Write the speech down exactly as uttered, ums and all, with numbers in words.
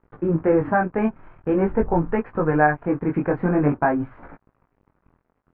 interesante en este contexto de la gentrificación en el país.